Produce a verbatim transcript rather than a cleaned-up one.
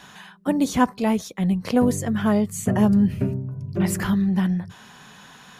und ich habe gleich einen Kloß im Hals. Ähm, es kommen dann